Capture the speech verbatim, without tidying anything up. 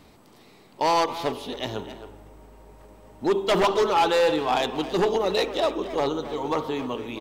और सबसे अहम मुत्तफ़क़ुन अलैह रिवायत, मुत्तफ़क़ुन अलैह क्या, वो तो हज़रत उमर से भी मरवी